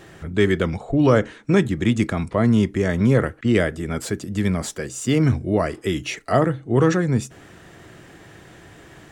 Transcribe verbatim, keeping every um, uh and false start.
Дэвидом Хула на гибриде компании Pioneer пи одиннадцать девяносто семь уай эйч ар урожайность